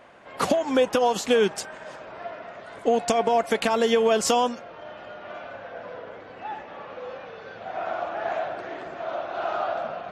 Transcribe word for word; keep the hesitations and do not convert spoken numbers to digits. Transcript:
Kommit till avslut. Otagbart för Kalle Joelsson.